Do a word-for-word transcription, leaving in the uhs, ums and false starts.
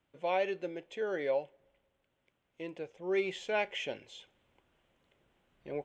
divided the material into three sections. And we're